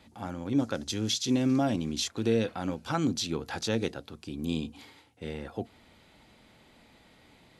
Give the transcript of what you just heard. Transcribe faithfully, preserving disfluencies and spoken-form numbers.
あの今からじゅうななねんまえに三宿であのパンの事業を立ち上げた時に、えー、